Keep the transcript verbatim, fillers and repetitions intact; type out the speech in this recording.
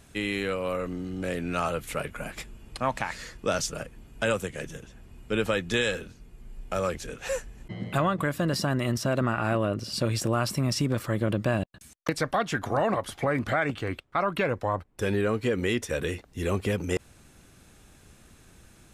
May or may not have tried crack. Okay. Last night. I don't think I did. But if I did, I liked it. I want Griffin to sign the inside of my eyelids, so he's the last thing I see before I go to bed. It's a bunch of grown-ups playing patty cake. I don't get it, Bob. Then you don't get me, Teddy. You don't get me.